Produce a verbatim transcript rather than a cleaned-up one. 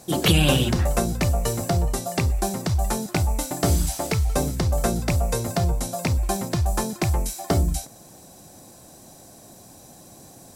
E-Game.